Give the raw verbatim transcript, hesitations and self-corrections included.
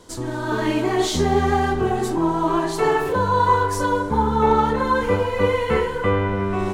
Tiny shepherds watch their flocks upon a hill.